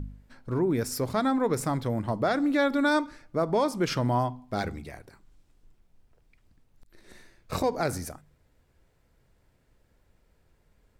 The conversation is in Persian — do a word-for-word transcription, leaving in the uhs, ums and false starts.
روی سخنم رو به سمت اونها برمیگردونم و باز به شما برمیگردم. خب عزیزان،